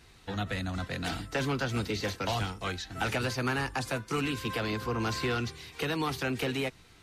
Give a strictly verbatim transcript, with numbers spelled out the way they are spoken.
Una pena, una pena. Tens moltes notícies per oh, això. Oi, el cap de setmana ha estat prolífic amb informacions que demostren que el dia